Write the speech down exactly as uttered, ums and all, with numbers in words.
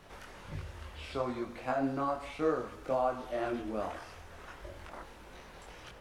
So you cannot serve God and wealth.